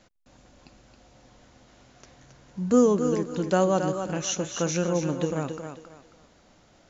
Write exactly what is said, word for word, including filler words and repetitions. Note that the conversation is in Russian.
Было, говорит, ну да ладно, хорошо, скажи, Рома, дурак.